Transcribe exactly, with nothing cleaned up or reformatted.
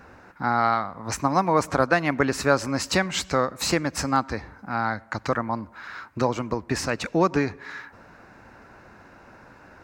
В основном его страдания были связаны с тем, что все меценаты, которым он должен был писать оды,